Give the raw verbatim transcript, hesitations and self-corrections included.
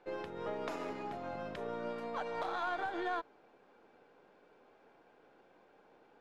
At para lang